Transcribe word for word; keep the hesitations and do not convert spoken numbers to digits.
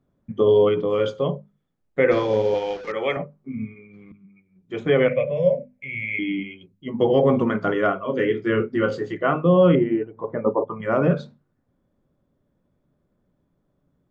todo y todo esto. Pero, pero bueno, mm, yo estoy abierto a todo y, y un poco con tu mentalidad, ¿no? De ir di- diversificando, ir cogiendo oportunidades.